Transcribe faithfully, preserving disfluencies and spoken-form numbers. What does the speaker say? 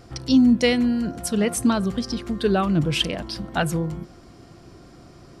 Ihnen denn zuletzt mal so richtig gute Laune beschert? Also